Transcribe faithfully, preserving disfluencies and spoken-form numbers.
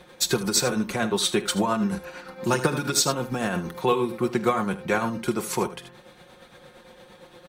of the seven candlesticks, one, like unto the Son of Man, clothed with the garment down to the foot,